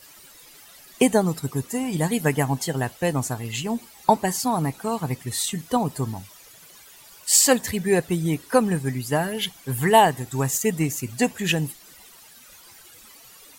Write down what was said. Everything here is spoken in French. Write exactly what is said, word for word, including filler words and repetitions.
Et d'un autre côté, il arrive à garantir la paix dans sa région en passant un accord avec le sultan ottoman. Seul tribut à payer comme le veut l'usage, Vlad doit céder ses deux plus jeunes